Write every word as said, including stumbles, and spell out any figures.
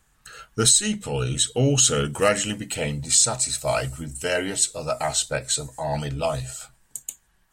The sepoys also gradually became dissatisfied with various other aspects of army life.